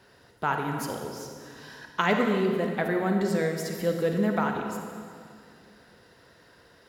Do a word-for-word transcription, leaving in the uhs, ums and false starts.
body and souls. I believe that everyone deserves to feel good in their bodies.